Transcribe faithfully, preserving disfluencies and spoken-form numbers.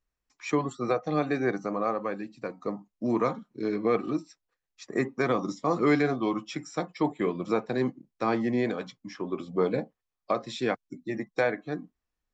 Bir şey olursa zaten hallederiz, hemen arabayla iki dakika uğrar e, varırız. İşte etleri alırız falan. Öğlene doğru çıksak çok iyi olur. Zaten hem daha yeni yeni acıkmış oluruz böyle. Ateşi yaktık yedik derken